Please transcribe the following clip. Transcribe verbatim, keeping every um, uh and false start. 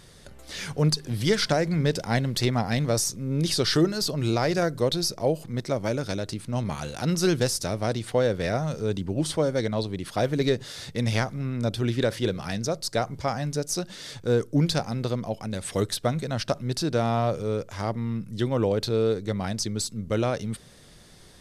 Und wir steigen mit einem Thema ein, was nicht so schön ist und leider Gottes auch mittlerweile relativ normal. An Silvester war die Feuerwehr, die Berufsfeuerwehr genauso wie die Freiwillige in Herten natürlich wieder viel im Einsatz. Es gab ein paar Einsätze, äh, unter anderem auch an der Volksbank in der Stadtmitte. Da äh, haben junge Leute gemeint, sie müssten Böller im